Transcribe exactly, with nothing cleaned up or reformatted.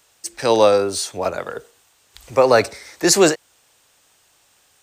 pillows, whatever. But like, this was